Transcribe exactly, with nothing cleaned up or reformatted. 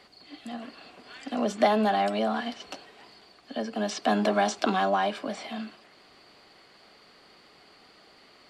You know, and it was then that I realized that I was going to spend the rest of my life with him.